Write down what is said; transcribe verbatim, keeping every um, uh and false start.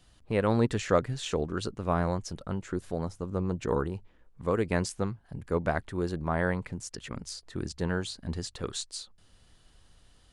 He had only to shrug his shoulders at the violence and untruthfulness of the majority, vote against them, and go back to his admiring constituents, to his dinners and his toasts.